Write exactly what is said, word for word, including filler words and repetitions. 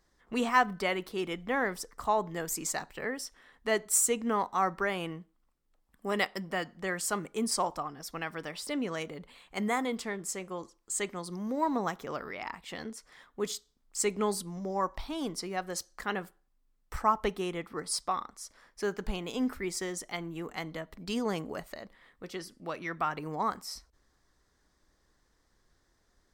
We have dedicated nerves called nociceptors that signal our brain when that there's some insult on us whenever they're stimulated, and that in turn signals signals more molecular reactions, which signals more pain. So you have this kind of propagated response, so that the pain increases and you end up dealing with it, which is what your body wants.